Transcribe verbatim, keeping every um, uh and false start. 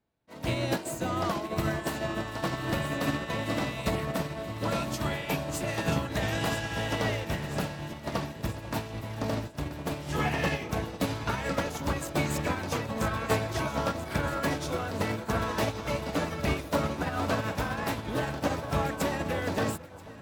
It's alright. We'll drink tonight. Drink Irish whiskey, Scotch and rye, John Courage, London Pride. It could be formaldehyde. Let the bartender decide.